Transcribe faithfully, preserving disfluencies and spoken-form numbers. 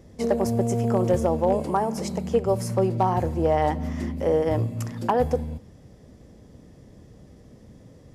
Taką specyfiką jazzową, mają coś takiego w swojej barwie, ale to